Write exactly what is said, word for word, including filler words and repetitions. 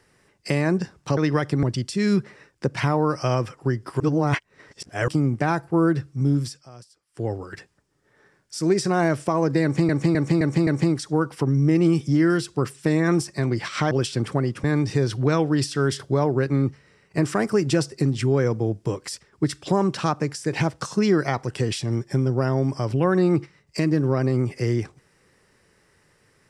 And publicly recommend twenty-two, the power of regret. Working backward moves us forward. So Lisa and I have followed Dan Pink and Pink and Pink and Pink and Pink's work for many years. We're fans, and we published in twenty twenty his well-researched, well-written, and frankly, just enjoyable books, which plumb topics that have clear application in the realm of learning and in running a